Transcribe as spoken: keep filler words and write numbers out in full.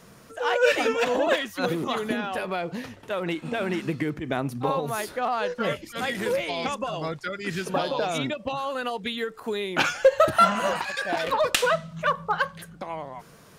I'm always with you now. Tomo, don't eat, don't eat the goopy man's balls. Oh my god, don't, don't my queen. Tomo, don't eat his balls. Tomo, eat a ball and I'll be your queen. Okay. Oh my god.